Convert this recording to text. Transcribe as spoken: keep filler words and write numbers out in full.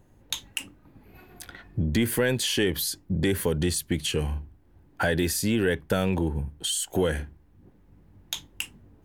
Different shapes dey for dis picture. I dey see rectangle, square.